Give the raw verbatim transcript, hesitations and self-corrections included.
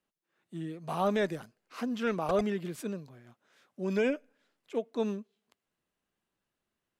이 마음에 대한 한 줄 마음 일기를 쓰는 거예요. 오늘 조금